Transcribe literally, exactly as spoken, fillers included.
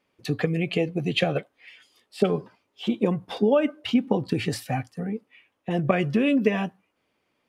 to communicate with each other. So he employed people to his factory. And by doing that,